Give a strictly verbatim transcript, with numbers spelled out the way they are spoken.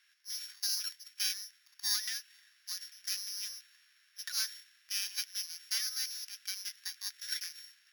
Miss Ho's stand honor was genuine because there had been a ceremony attended by officials.